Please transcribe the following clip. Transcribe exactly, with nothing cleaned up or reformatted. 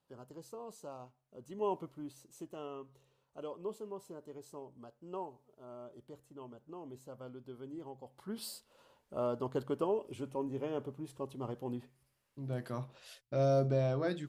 super intéressant ça. Euh, dis-moi un peu plus. C'est un... Alors, non seulement c'est intéressant maintenant euh, et pertinent maintenant, mais ça va le devenir encore plus euh, dans quelques temps. Je t'en dirai un peu plus quand tu m'as répondu. D'accord. Euh, ben ouais, du